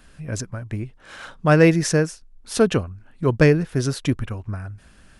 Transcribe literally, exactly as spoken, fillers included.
as it might be, my lady says, Sir John, your bailiff is a stupid old man.